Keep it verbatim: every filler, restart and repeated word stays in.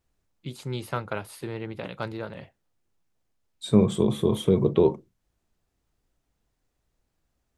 いち、に、さんから進めるみたいな感じだね。そうそうそう、そういうこと。